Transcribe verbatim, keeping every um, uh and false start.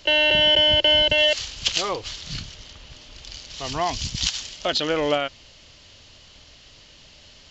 Oh, I'm wrong. Oh, it's a little... Uh